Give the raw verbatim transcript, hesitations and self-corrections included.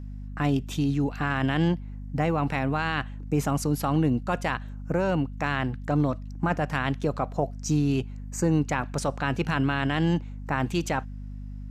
ไอ ที ยู อาร์ นั้นได้วางแผนว่าปีสองพันยี่สิบเอ็ดก็จะเริ่มการกำหนดมาตรฐานเกี่ยวกับ หกจี ซึ่งจากประสบการณ์ที่ผ่านมานั้นการที่จะ